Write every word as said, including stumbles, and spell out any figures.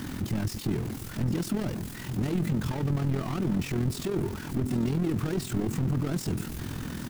Cast Q. And guess what? Now you can call them on your auto insurance too, with the Name Your Price tool from Progressive.